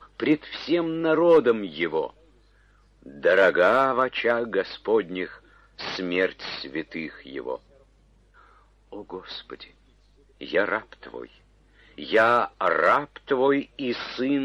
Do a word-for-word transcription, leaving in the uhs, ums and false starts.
пред всем народом его. Дорога в очах Господних смерть святых его. О Господи, я раб Твой, я раб Твой и сын